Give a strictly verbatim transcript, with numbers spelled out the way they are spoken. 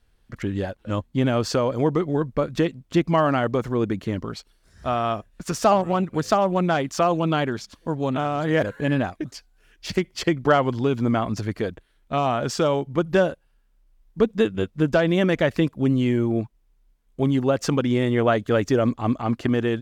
yet. No, you know. So, and we're we're but Jake, Jake Morrow and I are both really big campers. Uh, it's a solid one. We're solid one night, solid one nighters, or one. Uh, yeah, in and out. Jake Jake Brown would live in the mountains if he could. Uh, so, but the, but the, the the dynamic, I think, when you when you let somebody in, you're like you're like, dude, I'm I'm I'm committed.